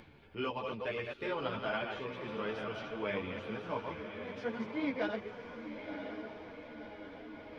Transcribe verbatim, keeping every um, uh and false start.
λόγω των τελευταίων αναταράξεων στις ροές ρωσικού αερίου στην Ευρώπη. Εξοχιστήκανε.